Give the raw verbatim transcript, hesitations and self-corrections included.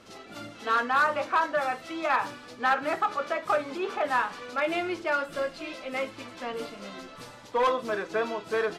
Nana Alejandra Garcia, Narné Zapoteco indígena. My name is Yao Sochi and I speak Spanish and English. Todos merecemos ser